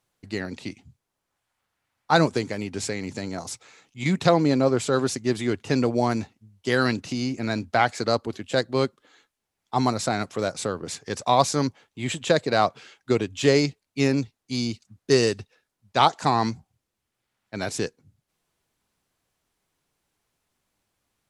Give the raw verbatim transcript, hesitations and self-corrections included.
I guarantee. I don't think I need to say anything else. You tell me another service that gives you a ten to one guarantee and then backs it up with your checkbook, I'm going to sign up for that service. It's awesome. You should check it out. Go to J N E bid dot com and that's it.